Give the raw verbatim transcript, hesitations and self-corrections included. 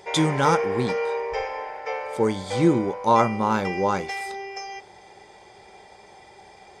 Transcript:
Do not weep, for you are my wife.